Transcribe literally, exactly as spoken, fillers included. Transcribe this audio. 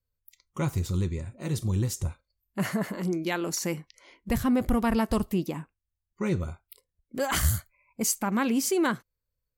Gracias, Olivia. Eres muy lista. Ya lo sé. Déjame probar la tortilla. Prueba. ¡Ugh! Está malísima.